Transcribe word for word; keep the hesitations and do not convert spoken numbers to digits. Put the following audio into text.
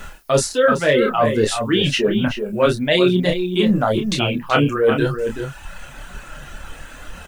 A survey, a survey of this of region, region was made, was made in nineteen hundred.